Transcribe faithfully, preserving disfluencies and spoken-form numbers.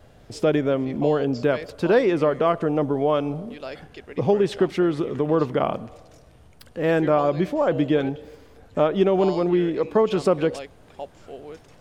Study them more in depth. Today is our doctrine number one, the Holy Scriptures, the Word of God. And uh, before I begin, uh, you know, when, when we approach a subject